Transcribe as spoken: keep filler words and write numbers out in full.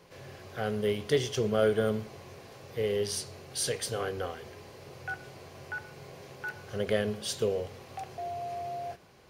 and the digital modem is six ninety-nine. And again, store.